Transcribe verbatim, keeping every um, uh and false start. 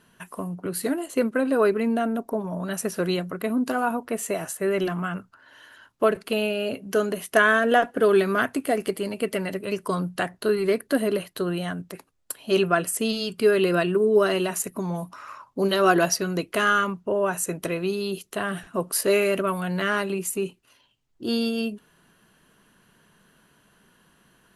Las conclusiones siempre le voy brindando como una asesoría, porque es un trabajo que se hace de la mano. Porque donde está la problemática, el que tiene que tener el contacto directo es el estudiante. Él va al sitio, él evalúa, él hace como una evaluación de campo, hace entrevistas, observa un análisis y